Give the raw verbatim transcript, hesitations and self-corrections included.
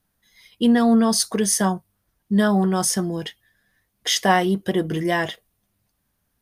e não o nosso coração, não o nosso amor, que está aí para brilhar.